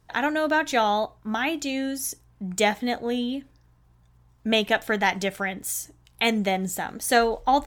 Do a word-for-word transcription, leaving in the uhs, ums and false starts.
I don't know about y'all, my dues definitely make up for that difference and then some. So all